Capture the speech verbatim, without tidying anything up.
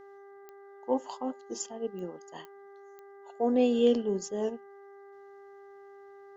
گفت خاک تو سر بیرزن، خون یه لوزر